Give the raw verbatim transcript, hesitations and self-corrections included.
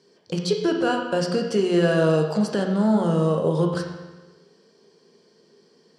Et tu peux pas parce que tu es, heu, constamment, heu, repris